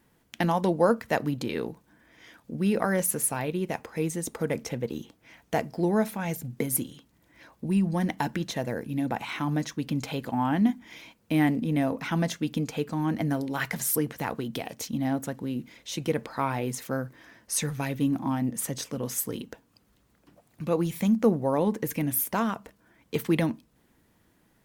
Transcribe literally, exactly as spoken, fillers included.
and all the work that we do. We are a society that praises productivity, that glorifies busy. We one-up each other, you know, about how much we can take on and, you know, how much we can take on and the lack of sleep that we get. You know, it's like we should get a prize for surviving on such little sleep. But we think the world is going to stop if we don't